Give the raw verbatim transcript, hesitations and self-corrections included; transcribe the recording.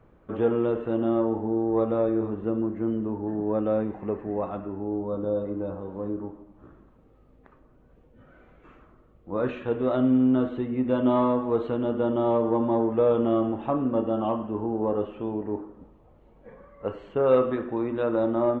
جل ثناؤه ولا يهزم جنده ولا يخلف وعده ولا إله غيره. وأشهد أن سيدنا وسندنا ومولانا محمدا عبده ورسوله السابق إلى الأنام